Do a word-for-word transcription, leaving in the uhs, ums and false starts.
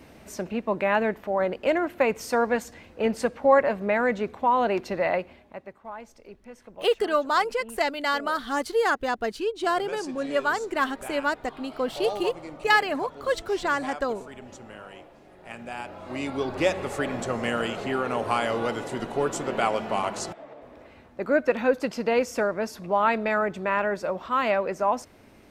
Some people gathered for an interfaith service in support of marriage equality today at the Christ Episcopal Church. એક રોમાંચક સેમિનારમાં હાજરી આપ્યા પછી જ્યારે મેં મૂલ્યવાન ગ્રાહક સેવા તકનીકો શીખી ત્યારે હું ખુશખુશાલ હતો. And that we will get the freedom to marry here in Ohio, whether through the courts or the ballot box. The group that hosted today's service, Why Marriage Matters Ohio, is also